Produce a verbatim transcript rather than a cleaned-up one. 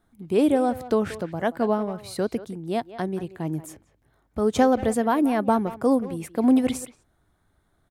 верила в то, что Барак Обама все-таки не американец. Получал образование Обама в Колумбийском университете.